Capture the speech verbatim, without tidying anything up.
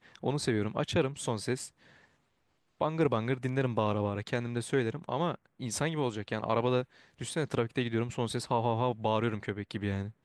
Onu seviyorum. Açarım son ses. Bangır bangır dinlerim bağıra bağıra. Kendim de söylerim ama insan gibi olacak yani. Arabada düşünsene trafikte gidiyorum son ses ha ha ha bağırıyorum köpek gibi yani.